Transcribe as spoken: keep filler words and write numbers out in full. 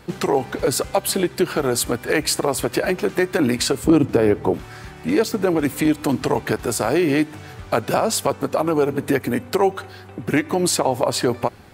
trok is absoluut toegerus met extras wat jy eintlik net in luxe voertuie kom. Die eerste ding wat die vier ton trok het, is hy het A D A S, wat met ander woorde beteken die trok breek homself as jou